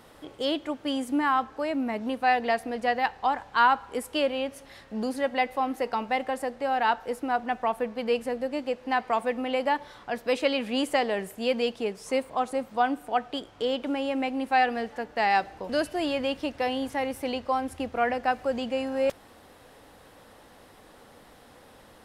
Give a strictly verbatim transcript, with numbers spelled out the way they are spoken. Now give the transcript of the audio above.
Eight rupees में आपको ये मैग्नीफायर ग्लास मिल जाता है और आप इसके रेट्स दूसरे प्लेटफॉर्म से कंपेयर कर सकते हो और आप इसमें अपना प्रॉफिट भी देख सकते हो कि कितना प्रॉफिट मिलेगा। और स्पेशली रीसेलर्स, ये देखिए सिर्फ और सिर्फ वन फोर्टी एट में ये मैग्नीफायर मिल सकता है आपको। दोस्तों ये देखिए कई सारी सिलिकॉन्स की प्रोडक्ट आपको दी गई हुई है।